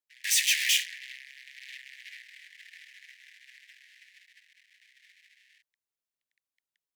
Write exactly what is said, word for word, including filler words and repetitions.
the situation.